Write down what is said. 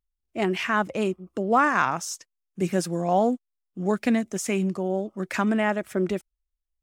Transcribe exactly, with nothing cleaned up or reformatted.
and have a blast because we're all working at the same goal. We're coming at it from different